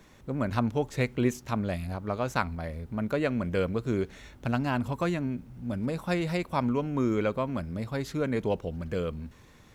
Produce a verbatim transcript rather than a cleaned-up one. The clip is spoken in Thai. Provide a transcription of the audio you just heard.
ก็เหมือนทำพวกเช็คลิสต์ทำอะไรครับแล้วก็สั่งไปมันก็ยังเหมือนเดิมก็คือพนักงานเขาก็ยังเหมือนไม่ค่อยให้ความร่วมมือแล้วก็เหมือนไม่ค่อยเชื่อในตัวผมเหมือนเดิม